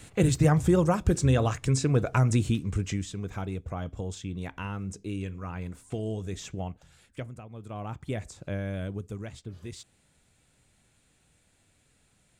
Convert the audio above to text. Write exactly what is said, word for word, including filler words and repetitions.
It is the Anfield Rapids. Neil Atkinson with Andy Heaton producing with Harriet Pryor, Paul Senior and Ian Ryan for this one. If you haven't downloaded our app yet, uh, with the rest of this